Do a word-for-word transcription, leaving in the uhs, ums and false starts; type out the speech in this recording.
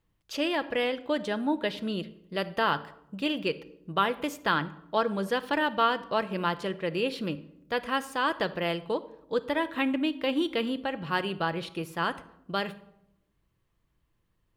छह अप्रैल को जम्मू कश्मीर, लद्दाख, गिलगित, बाल्टिस्तान और मुज़फ़्फ़राबाद और हिमाचल प्रदेश में तथा सात अप्रैल को उत्तराखंड में कहीं कहीं पर भारी बारिश के साथ बर्फ़